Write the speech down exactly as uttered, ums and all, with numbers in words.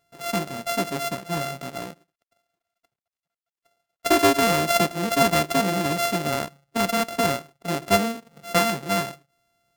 看着自己所热爱的人。这接下来是评价的著名人士有毕加索、李根、达尔纳。